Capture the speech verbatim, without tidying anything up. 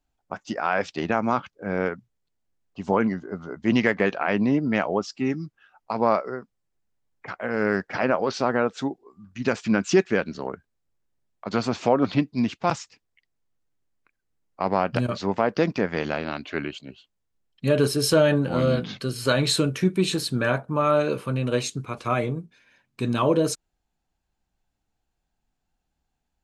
was die AfD da macht. Äh, die wollen weniger Geld einnehmen, mehr ausgeben, aber äh, keine Aussage dazu, wie das finanziert werden soll. Also dass das vorne und hinten nicht passt. Aber da, ja. so weit denkt der Wähler natürlich nicht. Ja, das ist ein, äh, das ist eigentlich so ein typisches Merkmal von den rechten Parteien. Genau das